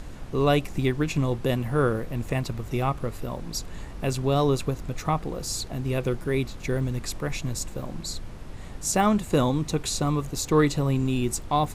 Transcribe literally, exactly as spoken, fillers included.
like the original Ben-Hur and Phantom of the Opera films, as well as with Metropolis and the other great German expressionist films. Sound film took some of the storytelling needs off